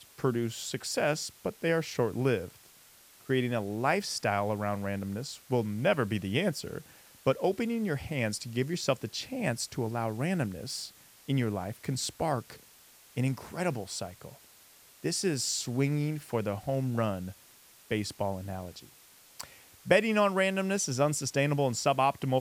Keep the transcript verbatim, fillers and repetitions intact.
produce success, but they are short-lived. Creating a lifestyle around randomness will never be the answer, but opening your hands to give yourself the chance to allow randomness in your life can spark an incredible cycle. This is swinging for the home run baseball analogy. Betting on randomness is unsustainable and suboptimal